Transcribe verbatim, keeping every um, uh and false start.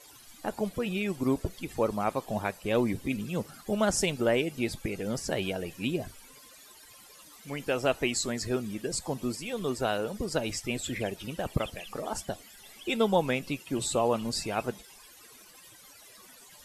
Acompanhei o grupo que formava com Raquel e o filhinho uma assembleia de esperança e alegria. Muitas afeições reunidas conduziam-nos a ambos a extenso jardim da própria crosta, e no momento em que o sol anunciava